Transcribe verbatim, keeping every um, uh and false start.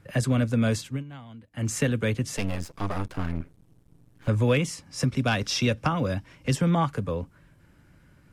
as one of the most renowned and celebrated singers of our time. Her voice, simply by its sheer power, is remarkable.